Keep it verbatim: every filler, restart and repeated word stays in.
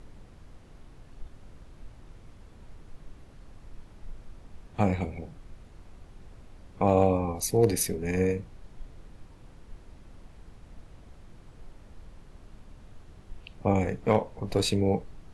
はいはいはい。ああ、そうですよね。はい。あ、私も